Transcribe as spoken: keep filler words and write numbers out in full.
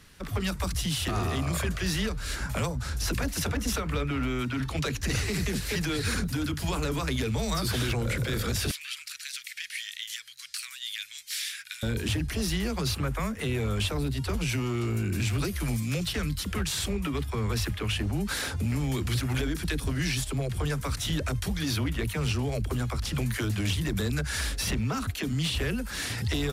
La première partie, ah. et il nous fait le plaisir. Alors, ça n'a pas, pas été simple hein, de, le, de le contacter et puis de, de, de pouvoir l'avoir également. Hein. Ce sont des gens occupés, frère. Ce sont des gens très très occupés, puis il y a beaucoup de travail également. Euh, j'ai le plaisir ce matin, et euh, chers auditeurs, je, je voudrais que vous montiez un petit peu le son de votre récepteur chez vous. Nous, vous, vous l'avez peut-être vu justement en première partie à Pouglézo, il y a quinze jours, en première partie donc de Gilles Eben. C'est Marc Michel. Et